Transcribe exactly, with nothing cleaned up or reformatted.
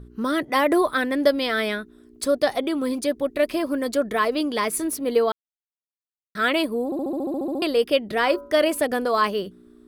मां ॾाढो आनंद में आहियां छो त अॼु मुंहिंजे पुट खे हुन जो ड्राइविंग लाइसेंस मिलियो आहे। हाणे हू अकेले ड्राइव करे सघंदो आहे।